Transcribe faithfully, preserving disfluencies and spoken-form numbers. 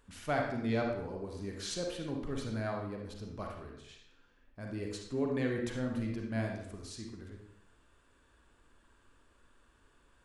fact in the uproar was the exceptional personality of Mister Butteridge and the extraordinary terms he demanded for the secret of it.